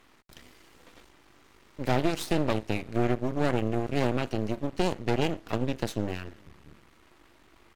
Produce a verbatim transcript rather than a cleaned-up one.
Gaur zenbaitek geure buruaren neurria ematen digute beren handitasunean.